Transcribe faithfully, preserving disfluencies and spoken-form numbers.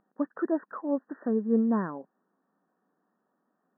What could have caused the failure now?